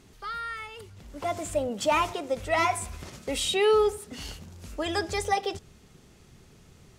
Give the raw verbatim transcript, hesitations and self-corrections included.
Bye! We got the same jacket, the dress, the shoes. We look just like each other.